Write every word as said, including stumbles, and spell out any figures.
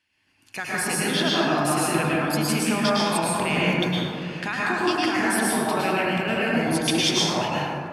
Kako se država nosi prve muzici kao školskom predmetu? Kako i kada su otvorene prve muzičke škole?